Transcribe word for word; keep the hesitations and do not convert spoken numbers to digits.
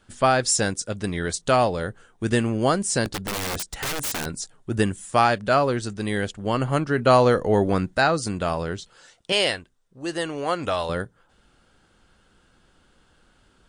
five cents of the nearest dollar, within one cent of the nearest ten cents, within five dollars of the nearest one hundred dollars or one thousand dollars, and within one dollar